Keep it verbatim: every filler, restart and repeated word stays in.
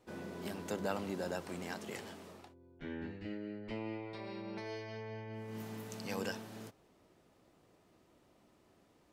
yang terdalam di dadaku ini, Adriana. Ya udah.